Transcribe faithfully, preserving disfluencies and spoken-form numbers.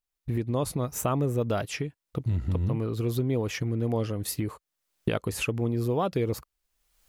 відносно саме задачі. Тобто, mm-hmm. тобто ми зрозуміло, що ми не можемо всіх якось шаблонізувати і роз...